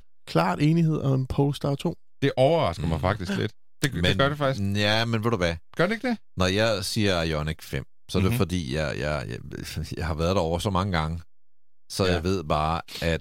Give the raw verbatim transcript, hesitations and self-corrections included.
klart enighed om Polestar to. Det overrasker mig faktisk lidt. Det, men, det gør det faktisk. Ja, men ved du hvad? Gør det ikke det? Når jeg siger Ioniq fem, så er det mm-hmm. fordi, jeg, jeg, jeg, jeg har været derovre så mange gange, så ja. jeg ved bare, at